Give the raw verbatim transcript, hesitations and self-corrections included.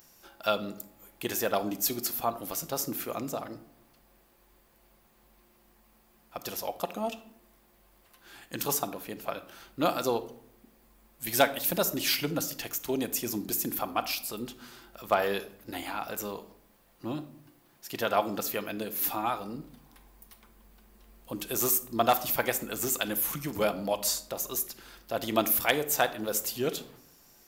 ähm, geht es ja darum, die Züge zu fahren. Oh, was sind das denn für Ansagen? Habt ihr das auch gerade gehört? Interessant auf jeden Fall. Ne, also, wie gesagt, ich finde das nicht schlimm, dass die Texturen jetzt hier so ein bisschen vermatscht sind, weil, naja, also, ne, es geht ja darum, dass wir am Ende fahren. Und es ist, man darf nicht vergessen, es ist eine Freeware-Mod. Das ist, da hat jemand freie Zeit investiert